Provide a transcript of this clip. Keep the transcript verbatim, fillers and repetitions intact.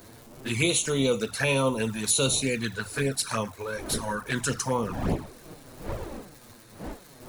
The history of the town and the associated defense complex are intertwined.